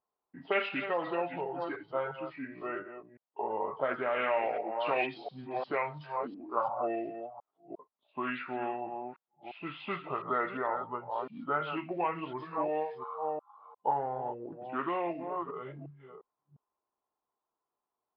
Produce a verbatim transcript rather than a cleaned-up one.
在学校交朋友简单，就是因为呃大家要朝夕相处，然后所以说是是存在这样的问题。但是不管怎么说，嗯、呃，我觉得我们